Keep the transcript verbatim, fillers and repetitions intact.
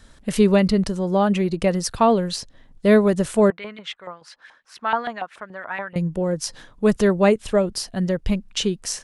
If he went into the laundry to get his collars, there were the four Danish girls, smiling up from their ironing boards, with their white throats and their pink cheeks.